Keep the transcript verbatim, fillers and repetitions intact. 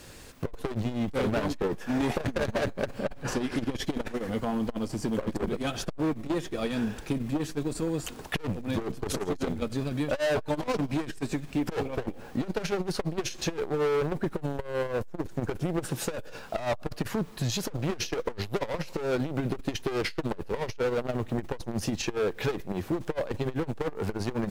waktu di Perbanskate. Se i ke shkela po jo, me kam ndonë se si në këtë. Janë shtatë bjeshkë, a janë këtë bjeshkë të Kosovës? Po ne Kosovës nga të gjitha bjeshkë, ka më shumë bjeshkë se që ki fotografi. Jo tash edhe disa bjeshkë që nuk i kam fut në këtë libër sepse për të fut të gjitha bjeshkë që është dashur, libri do të ishte shumë më i trashë, edhe ne nuk kemi pas mundësi që krejt mi fut, po e kemi lënë për versionin